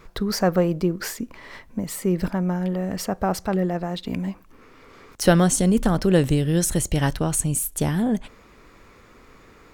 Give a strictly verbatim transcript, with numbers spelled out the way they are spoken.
tout, ça va aider aussi. Mais c'est vraiment, le, ça passe par le lavage des mains. Tu as mentionné tantôt le virus respiratoire syncytial.